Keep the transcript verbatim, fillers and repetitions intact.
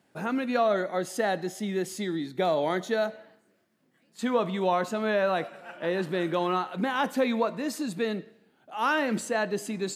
How many of y'all are, are sad to see this series go, aren't you? Two of you are. Some of you are like, hey, it's been going on. Man, I tell you what, this has been, I am sad to see this